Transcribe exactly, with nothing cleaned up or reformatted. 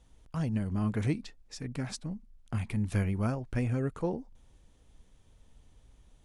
"I know Marguerite," said Gaston. "I can very well pay her a call."